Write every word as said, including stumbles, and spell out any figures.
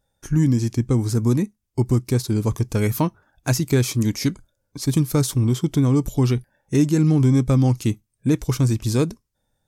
Plus n'hésitez pas à vous abonner au podcast de Voir que t'as F un, ainsi qu'à la chaîne YouTube. C'est une façon de soutenir le projet et également de ne pas manquer les prochains épisodes.